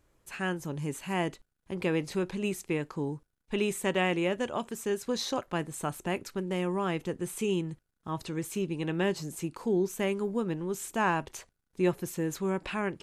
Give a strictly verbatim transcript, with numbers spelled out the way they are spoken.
hands on his head, and go into a police vehicle. Police said earlier that officers were shot by the suspect when they arrived at the scene, after receiving an emergency call saying a woman was stabbed. The officers were apparently